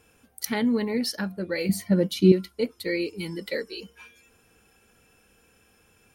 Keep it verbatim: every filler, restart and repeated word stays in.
Ten winners of the race have achieved victory in the Derby.